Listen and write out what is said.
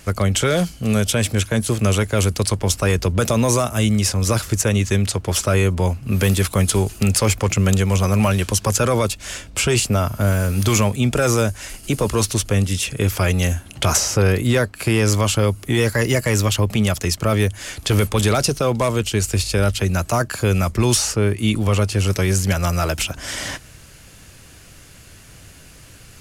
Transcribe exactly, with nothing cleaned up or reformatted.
zakończy. Część mieszkańców narzeka, że to, co powstaje, to betonoza, a inni są zachwyceni tym, co powstaje, bo będzie w końcu coś, po czym będzie można normalnie pospacerować, przyjść na e, dużą imprezę i po prostu spędzić e, fajnie czas. Jak jest wasze, jaka, jaka jest wasza opinia w tej sprawie? Czy wy podzielacie te obawy, czy jesteście raczej na tak, na plus i uważacie, że to jest zmiana na lepsze?